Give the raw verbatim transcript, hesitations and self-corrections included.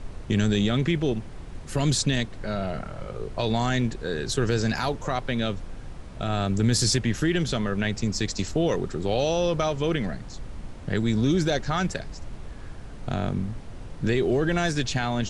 You know, the young people from S N C C uh, aligned uh, sort of as an outcropping of um, the Mississippi Freedom Summer of nineteen sixty-four, which was all about voting rights. Right? We lose that context. Um, they organized a challenge